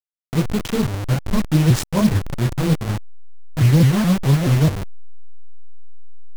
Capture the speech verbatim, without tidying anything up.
With the children that could be responded to the telegram, and they are on their level.